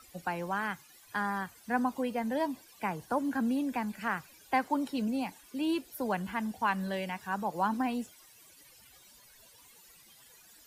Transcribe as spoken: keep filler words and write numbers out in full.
ลงไปว่าอ่าเรามาคุยกันเรื่องไก่ต้มขมิ้นกันค่ะแต่คุณขิมเนี่ยรีบสวนทันควันเลยนะคะบอกว่าไม่